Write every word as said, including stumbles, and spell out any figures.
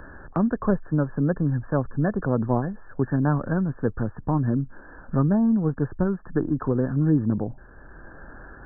On the question of submitting himself to medical advice, which I now earnestly press upon him, Romayne was disposed to be equally unreasonable.